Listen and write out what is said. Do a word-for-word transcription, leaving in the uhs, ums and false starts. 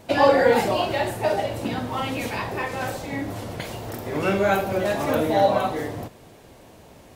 Oh, you're in. Did Jessica put a tampon in your backpack last year? You remember how to put a tampon in your locker?